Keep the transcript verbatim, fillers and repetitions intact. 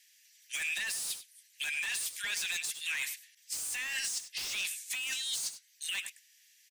when this when this president's wife says she feels like